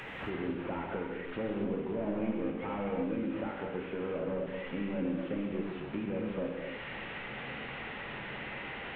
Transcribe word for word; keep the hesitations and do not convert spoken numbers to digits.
Women's soccer, slowly we're growing, we're a power in women's soccer for sure, although England and Spain just beat us, but